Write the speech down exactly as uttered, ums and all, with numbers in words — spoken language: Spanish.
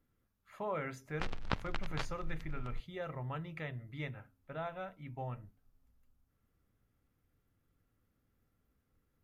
Foerster fue profesor de filología románica en Viena, Praga y Bonn.